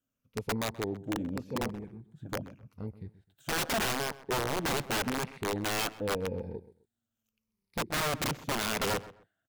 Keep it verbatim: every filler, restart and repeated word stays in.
tutto sommato buonissimo, dirlo, dirlo. Anche sulla parola è una vera e propria scena eh, che può impressionare